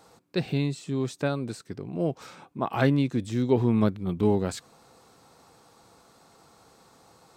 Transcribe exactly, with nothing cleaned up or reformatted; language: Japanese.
で編集をしたんですけども、まあ、あいにくじゅうごふんまでの動画し